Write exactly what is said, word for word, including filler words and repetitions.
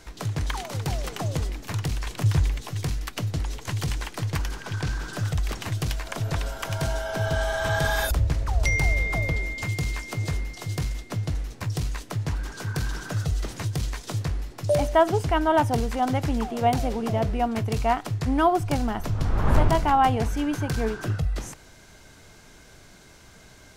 ¿Estás buscando la solución definitiva en seguridad biométrica? No busques más. Z Caballo C B Security.